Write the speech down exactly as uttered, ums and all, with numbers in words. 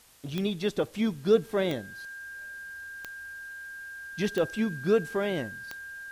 You need just a few good friends. Just a few good friends.